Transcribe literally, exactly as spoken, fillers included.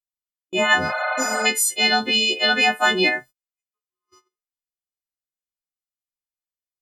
Yeah, so it's, it'll be, it'll be a fun year.